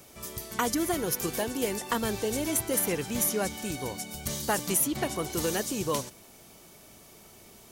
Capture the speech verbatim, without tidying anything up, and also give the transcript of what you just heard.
Ayúdanos tú también a mantener este servicio activo. Participa con tu donativo